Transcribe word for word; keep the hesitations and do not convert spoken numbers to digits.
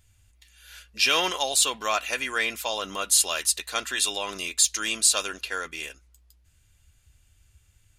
Joan also brought heavy rainfall and mudslides to countries along the extreme southern Caribbean.